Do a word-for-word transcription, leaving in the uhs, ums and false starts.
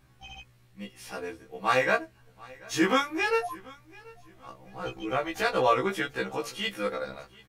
にされる。お前がね、自分がね、お前恨みちゃんの悪口言ってんのこっち聞いてたからやな。